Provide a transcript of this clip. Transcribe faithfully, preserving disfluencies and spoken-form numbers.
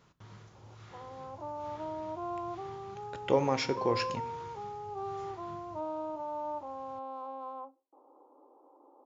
кто маши кошки